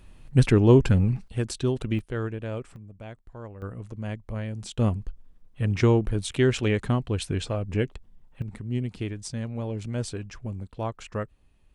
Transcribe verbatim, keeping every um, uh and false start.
Mister Lowton had still to be ferreted out from the back parlor of the Magpie and Stump, and Job had scarcely accomplished this object and communicated Sam Weller's message when the clock struck